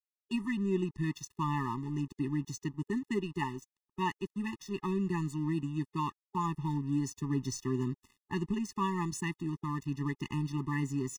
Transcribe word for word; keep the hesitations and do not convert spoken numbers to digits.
Every newly purchased firearm will need to be registered within thirty days, but if you actually own guns already, you've got five whole years to register them. Uh, the Police Firearms Safety Authority Director, Angela Brazier,